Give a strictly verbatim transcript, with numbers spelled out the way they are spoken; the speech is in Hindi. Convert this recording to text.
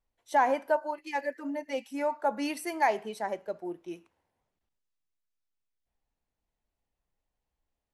शाहिद कपूर की अगर तुमने देखी हो, कबीर सिंह आई थी शाहिद कपूर की।